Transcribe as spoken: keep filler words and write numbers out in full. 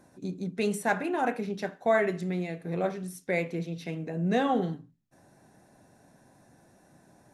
e, e pensar bem na hora que a gente acorda de manhã, que o relógio desperta e a gente ainda não...